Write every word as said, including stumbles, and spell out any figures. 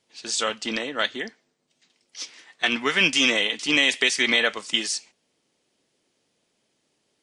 This is our D N A right here. And within D N A, D N A is basically made up of these